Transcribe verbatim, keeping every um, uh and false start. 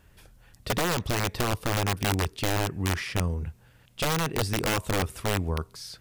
Today I'm playing a telephone interview with Janet Ruchon. Janet is the author of three works: